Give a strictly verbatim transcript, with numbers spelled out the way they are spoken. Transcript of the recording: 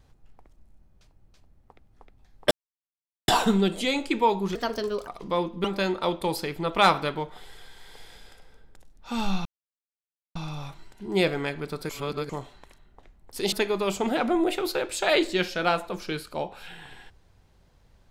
No dzięki Bogu, że tamten był, był ten autosave, naprawdę, bo nie wiem, jakby to też no. W sensie tego doszło, no ja bym musiał sobie przejść jeszcze raz to wszystko.